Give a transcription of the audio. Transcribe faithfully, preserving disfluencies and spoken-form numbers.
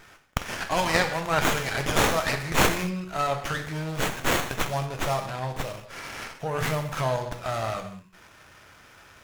Oh yeah, one last thing. I just thought, have you seen uh, previews? It's, it's one that's out now. It's a horror film called um,